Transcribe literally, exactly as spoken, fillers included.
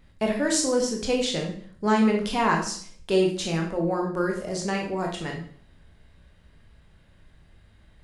At her solicitation, Lyman Cass gave Champ a warm berth as night watchman.